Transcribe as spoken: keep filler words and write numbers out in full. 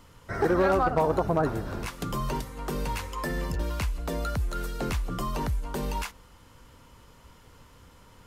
그리고 먹어도 그만이지.